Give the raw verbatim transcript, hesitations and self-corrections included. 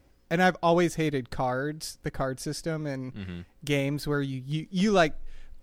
and I've always hated cards, the card system and mm-hmm. games where you, you, you like